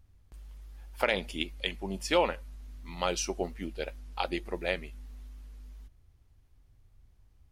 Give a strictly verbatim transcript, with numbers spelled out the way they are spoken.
Franky è in punizione, ma il suo computer ha dei problemi.